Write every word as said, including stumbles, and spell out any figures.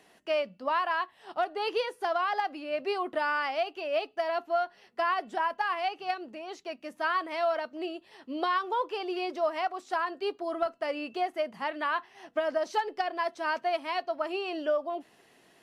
के द्वारा। और देखिए सवाल अब ये भी उठ रहा है कि एक तरफ कहा जाता है कि हम देश के किसान हैं और अपनी मांगों के लिए जो है वो शांतिपूर्वक तरीके से धरना प्रदर्शन करना चाहते हैं, तो वहीं इन लोगों